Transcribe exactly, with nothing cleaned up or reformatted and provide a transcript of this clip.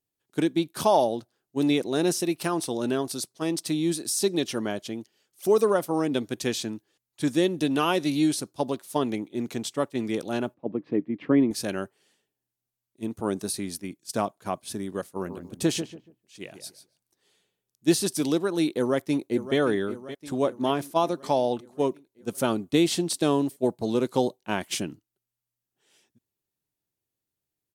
could it be called when the Atlanta City Council announces plans to use signature matching for the referendum petition to then deny the use of public funding in constructing the Atlanta Public Safety Training Center, in parentheses, the Stop Cop City referendum petition, she asks. This is deliberately erecting a barrier to what my father called, quote, the foundation stone for political action.